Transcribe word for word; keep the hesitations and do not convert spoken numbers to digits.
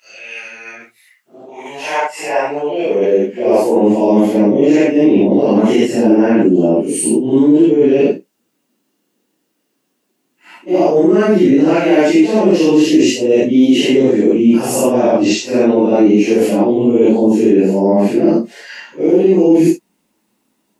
Oyuncak trenler oluyor böyle platform falan filan. Oyuncak demeyeyim ona ama trenler gibi daha doğrusu. Bunları böyle ya onlar gibi daha gerçekçi ama çalışıyor işte bir şey yapıyor, bir kasaba yaptı işte tren oradan geçiyor falan, onu böyle kontrol ediyor falan filan. Öyle bir